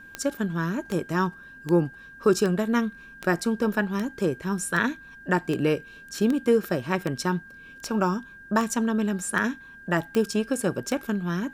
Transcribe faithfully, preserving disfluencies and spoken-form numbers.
chất văn hóa thể thao gồm hội trường đa năng và trung tâm văn hóa thể thao xã đạt tỷ lệ chín mươi tư phẩy hai phần trăm, trong đó ba trăm năm mươi lăm xã đạt tiêu chí cơ sở vật chất văn hóa